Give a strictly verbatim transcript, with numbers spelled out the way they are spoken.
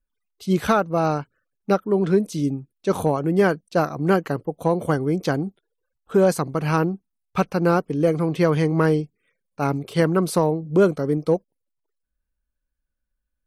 ที่คาดว่านักลงทุนจีนจะขออนุญาตจากอำนาจการปกครองแขวงเวียงจันทน์เพื่อสัมปทานพัฒนาเป็นแหล่งท่องเที่ยวแห่งใหม่ตามแคมป์น้ำซองเบื้องตะวันตก